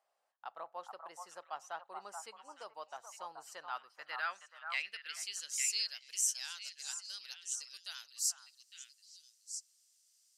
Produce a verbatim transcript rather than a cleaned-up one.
A proposta precisa passar por uma segunda votação no Senado Federal e ainda precisa ser apreciada pela Câmara dos Deputados.